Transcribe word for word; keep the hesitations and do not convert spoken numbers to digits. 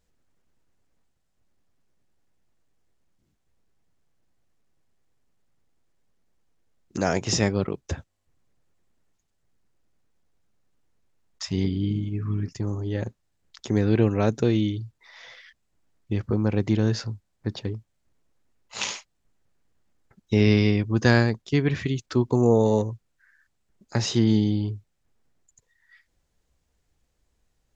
Nada, que sea corrupta. Sí, por último, ya. Que me dure un rato y, y después me retiro de eso. ¿Cachai? Eh, puta, ¿qué preferís tú como así?